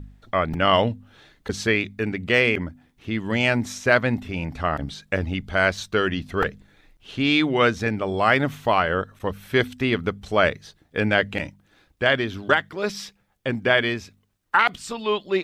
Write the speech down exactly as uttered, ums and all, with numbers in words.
Uh, no, because, see, in the game, he ran seventeen times, and he passed thirty-three. He was in the line of fire for fifty of the plays in that game. That is reckless, and that is absolutely